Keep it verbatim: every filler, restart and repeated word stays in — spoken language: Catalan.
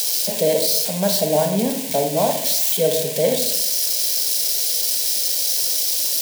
soters amb Macedònia del Nord i els soters